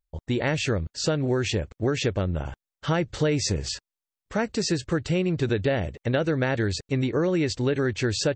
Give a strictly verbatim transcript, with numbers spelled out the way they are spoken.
the ashram, sun worship, worship on the high places, practices pertaining to the dead, and other matters. In the earliest literature such